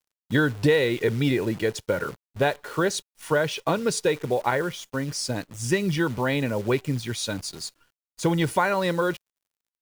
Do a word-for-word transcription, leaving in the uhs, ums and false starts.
your day immediately gets better. That crisp, fresh, unmistakable Irish Spring scent zings your brain and awakens your senses. So when you finally emerge